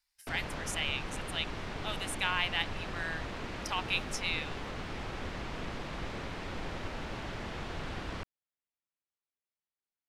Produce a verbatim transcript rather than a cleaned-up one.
friends were saying. So it's like, oh, this guy that you were talking to.